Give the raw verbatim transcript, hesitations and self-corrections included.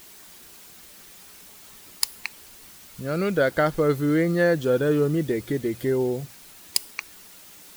Nyɔnu ɖeka ƒe viwoe nye dzɔɖeyomi ɖekɛɖekɛwo.